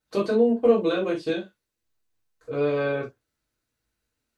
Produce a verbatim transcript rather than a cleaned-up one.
Tô tendo um problema aqui. Eh